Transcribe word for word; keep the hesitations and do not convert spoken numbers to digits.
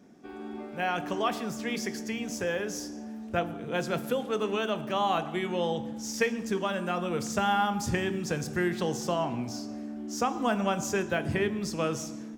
Now, Colossians three sixteen says that as we're filled with the Word of God, we will sing to one another with psalms, hymns, and spiritual songs. Someone once said that hymns was